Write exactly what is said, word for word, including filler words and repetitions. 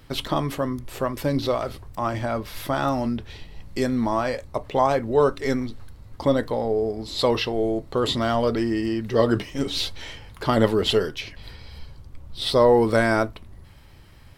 has come from, from things I've, I have found in my applied work in clinical, social, personality, drug abuse kind of research. So that